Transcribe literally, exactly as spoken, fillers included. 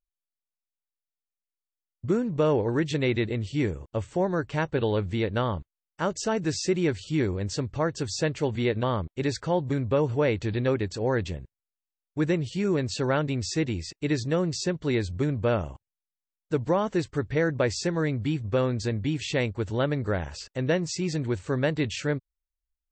Bun Bo originated in Hue, a former capital of Vietnam. Outside the city of Hue and some parts of central Vietnam, it is called Bun Bo Hue to denote its origin. Within Hue and surrounding cities, it is known simply as Bun Bo. The broth is prepared by simmering beef bones and beef shank with lemongrass, and then seasoned with fermented shrimp,